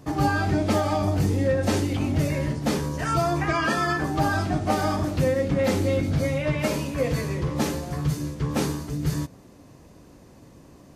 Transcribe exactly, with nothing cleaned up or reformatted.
Wonderful, yes she is. So kind of wonderful, yeah, yeah, yeah, yeah, yeah.